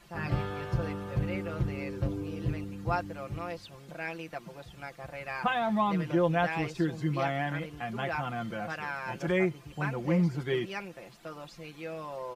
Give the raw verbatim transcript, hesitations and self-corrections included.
el dieciocho de febrero del dos mil veinticuatro. No es un rally, tampoco es una carrera Hi, I'm Ron de velocidad, naturalist here at Zoo Miami and Nikon Ambassador. And today, when the wings of age... Todos ellos